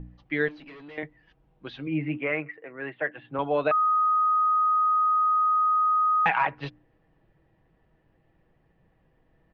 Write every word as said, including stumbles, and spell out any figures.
spirits to get in there with some easy ganks and really start to snowball that. I, I just